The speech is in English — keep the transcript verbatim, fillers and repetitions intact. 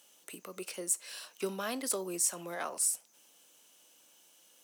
people, because your mind is always somewhere else.